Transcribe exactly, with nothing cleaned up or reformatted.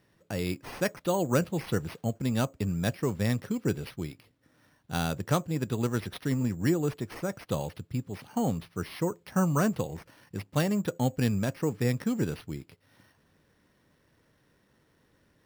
a sex doll rental service opening up in Metro Vancouver this week. Uh, the company that delivers extremely realistic sex dolls to people's homes for short-term rentals is planning to open in Metro Vancouver this week.